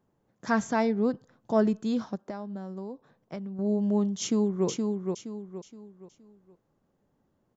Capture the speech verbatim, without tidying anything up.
Kasai Road Quality Hotel Marlow and Woo Mon Chew Road